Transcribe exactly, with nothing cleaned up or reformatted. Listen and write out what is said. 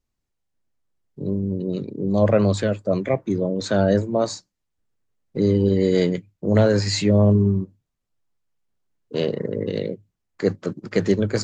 mm, no renunciar tan rápido. O sea, es más eh, una decisión eh, que, t- que tiene que